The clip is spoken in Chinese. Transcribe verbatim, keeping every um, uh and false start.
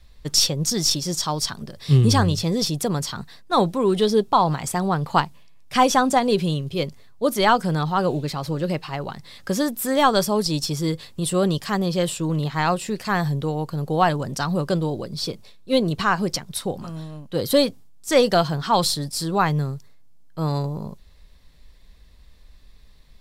前置期是超长的、嗯、你想你前置期这么长，那我不如就是爆买三万块开箱战利品影片，我只要可能花个五个小时我就可以拍完。可是资料的收集，其实你除了你看那些书，你还要去看很多可能国外的文章，会有更多的文献，因为你怕会讲错嘛、嗯、对，所以这一个很耗时之外呢呃